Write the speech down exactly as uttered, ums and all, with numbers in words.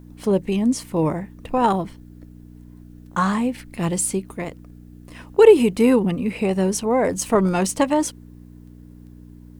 Philippians four twelve. I've got a secret. What do you do when you hear those words? For most of us,